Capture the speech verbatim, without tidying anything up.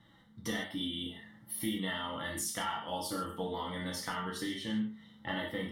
Decky, Finau, and Scott all sort of belong in this conversation. And I think